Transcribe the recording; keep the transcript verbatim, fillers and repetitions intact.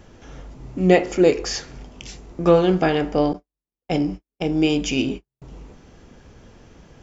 Netflix, Golden Pineapple and M A G